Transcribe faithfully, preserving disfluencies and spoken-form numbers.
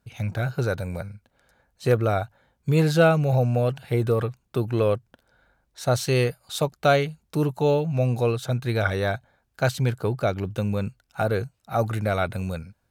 हेंथा होजादोंमोन, जेब्ला मिर्जा मुहम्मद हैदर दुगलत, सासे चगताई तुर्क-मंग'ल सान्थ्रिगाहाया काश्मीरखौ गाग्लोबदोंमोन आरो आवग्रिना लादोंमोन।